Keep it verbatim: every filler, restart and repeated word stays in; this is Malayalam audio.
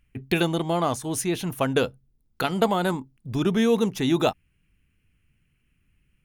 കെട്ടിട നിർമ്മാണ അസോസിയേഷൻ ഫണ്ട് കണ്ടമാനം ദുരുപയോഗം ചെയ്യുക.